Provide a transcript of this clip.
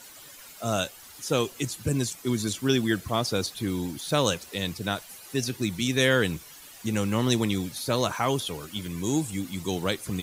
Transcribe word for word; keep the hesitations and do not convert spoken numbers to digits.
Uh, so it's been this, it was this really weird process to sell it and to not physically be there. And, you know, normally when you sell a house or even move, you, you go right from the